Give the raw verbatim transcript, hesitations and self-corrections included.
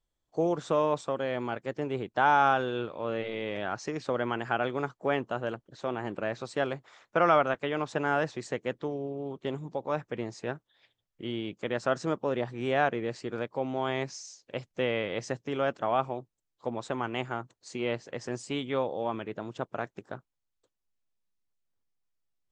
cursos sobre marketing digital o de así, sobre manejar algunas cuentas de las personas en redes sociales, pero la verdad que yo no sé nada de eso y sé que tú tienes un poco de experiencia y quería saber si me podrías guiar y decir de cómo es este, ese estilo de trabajo, cómo se maneja, si es, es sencillo o amerita mucha práctica.